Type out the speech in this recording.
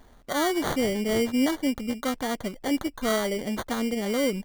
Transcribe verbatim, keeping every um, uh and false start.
I have a feeling there is nothing to be got out of empty quarrelling and standing alone.